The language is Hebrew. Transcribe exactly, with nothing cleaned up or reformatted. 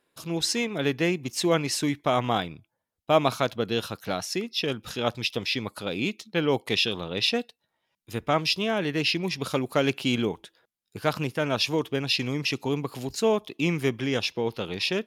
אנחנו עושים על ידי ביצוע ניסוי פעמיים. פעם אחת בדרך הקלאסית של בחירת משתמשים אקראית ללא קשר לרשת, ופעם שנייה על ידי שימוש בחלוקה לקהילות. וכך ניתן להשוות בין השינויים שקורים בקבוצות עם ובלי השפעות הרשת,